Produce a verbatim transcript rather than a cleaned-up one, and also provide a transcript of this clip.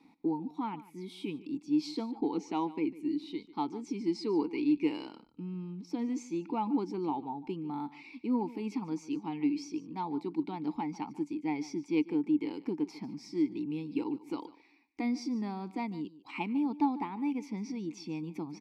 文化资讯以及生活消费资讯。好，这其实是我的一个嗯，算是习惯或者老毛病吗？因为我非常的喜欢旅行，那我就不断的幻想自己在世界各地的各个城市里面游走。但是呢，在你还没有到达那个城市以前，你总是